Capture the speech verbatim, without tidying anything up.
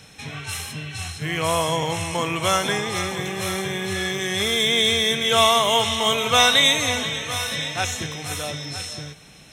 يا أم البنين يا أم البنين. هستكم بدادي.